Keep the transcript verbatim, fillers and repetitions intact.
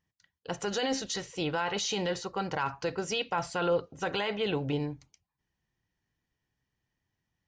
La stagione successiva rescinde il suo contratto e così passa allo Zagłębie Lubin.